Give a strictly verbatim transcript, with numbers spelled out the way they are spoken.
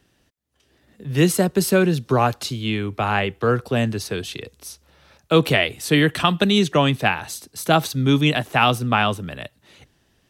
This episode is brought to you by Birkeland Associates. Okay, so your company is growing fast. Stuff's moving a thousand miles a minute.